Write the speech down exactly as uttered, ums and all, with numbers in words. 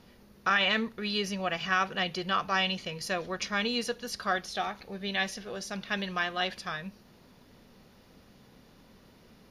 I am reusing what I have, and I did not buy anything. So we're trying to use up this cardstock. It would be nice if it was sometime in my lifetime.